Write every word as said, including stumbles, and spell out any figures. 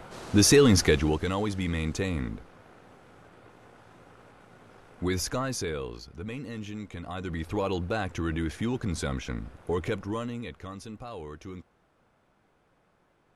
The sailing schedule can always be maintained. With SkySails, the main engine can either be throttled back to reduce fuel consumption or kept running at constant power to